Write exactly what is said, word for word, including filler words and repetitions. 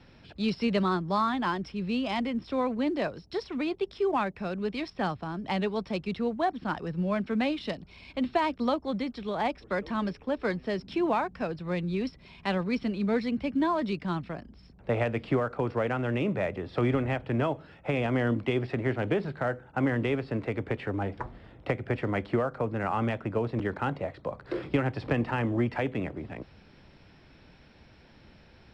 You see them online, on T V, and in store windows. Just read the Q R code with your cell phone, and it will take you to a website with more information. In fact, local digital expert Thomas Clifford says Q R codes were in use at a recent emerging technology conference. They had the Q R codes right on their name badges, so you don't have to know, hey, I'm Aaron Davison, here's my business card. I'm Aaron Davison, take a picture of my, take a picture of my Q R code, then it automatically goes into your contacts book. You don't have to spend time retyping everything.